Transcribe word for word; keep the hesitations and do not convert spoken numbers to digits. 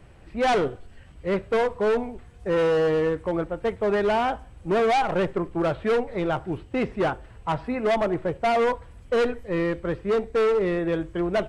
Esto con, eh, con el pretexto de la nueva reestructuración en la justicia. Así lo ha manifestado el eh, presidente eh, del Tribunal